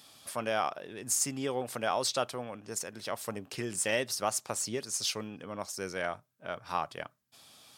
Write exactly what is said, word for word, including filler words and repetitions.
Von der Inszenierung, von der Ausstattung und letztendlich auch von dem Kill selbst, was passiert, ist es schon immer noch sehr, sehr äh, hart, ja.